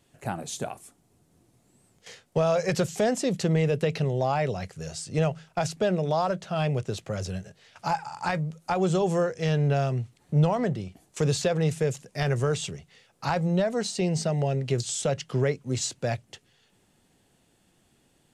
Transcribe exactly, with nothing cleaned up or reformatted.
kind of stuff. Well, it's offensive to me that they can lie like this. You know, I spent a lot of time with this president. I, I, I was over in um, Normandy for the seventy-fifth anniversary. I've never seen someone give such great respect